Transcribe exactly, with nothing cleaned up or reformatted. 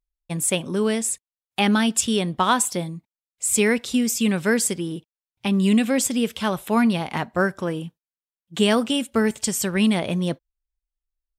and Saint Louis, M I T in Boston, Syracuse University, and University of California at Berkeley. Gail gave birth to Serena in the